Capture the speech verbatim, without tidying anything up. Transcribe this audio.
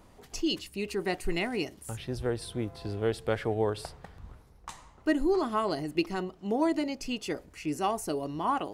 teach future veterinarians. She's very sweet. She's a very special horse. But Hula Hala has become more than a teacher. She's also a model